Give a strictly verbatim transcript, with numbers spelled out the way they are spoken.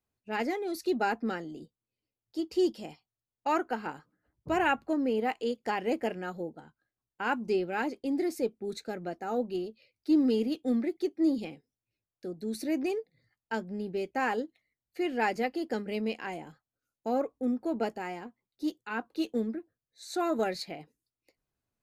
राजा ने उसकी बात मान ली कि ठीक है और कहा, पर आपको मेरा एक कार्य करना होगा। आप देवराज इंद्र से पूछकर बताओगे कि मेरी उम्र कितनी है। तो दूसरे दिन अग्नि बेताल फिर राजा के कमरे में आया और उनको बताया कि आपकी उम्र सौ वर्ष है।